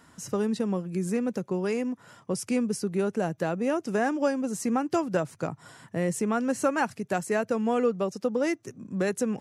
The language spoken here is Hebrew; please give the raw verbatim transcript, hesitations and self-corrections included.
ספרים שמרגיזים את הקוראים, עוסקים בסוגיות להט"ביות, והם רואים בזה סימן טוב דווקא. סימן משמח, כי תעשיית המו"לות בארצות הברית בעצם